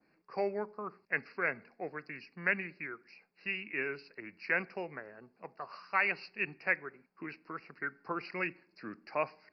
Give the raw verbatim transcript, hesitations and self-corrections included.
co-worker, and friend over these many years. He is a gentle man of the highest integrity who has persevered personally through tough